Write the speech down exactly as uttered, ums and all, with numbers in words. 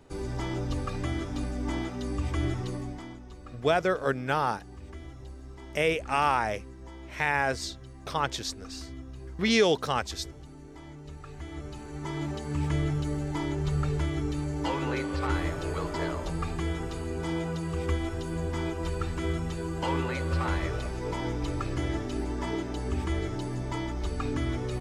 whether or not A I has consciousness, real consciousness. Only time will tell. Only time.